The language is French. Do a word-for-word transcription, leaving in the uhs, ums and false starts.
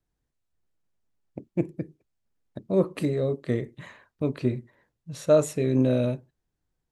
Ok, ok, ok. Ça, c'est une, euh,